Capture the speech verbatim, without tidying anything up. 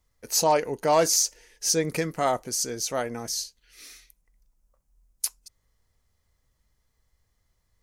a title, guys. Syncing purposes. Very nice.